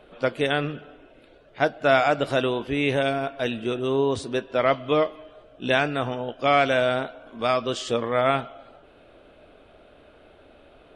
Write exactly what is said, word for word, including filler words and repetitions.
متكئا حتى أدخلوا فيها الجلوس بالتربع، لأنه قال بعض الشراح